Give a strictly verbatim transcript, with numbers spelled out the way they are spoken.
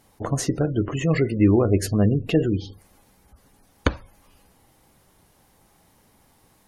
principal de plusieurs jeux vidéo avec son ami Kazooie.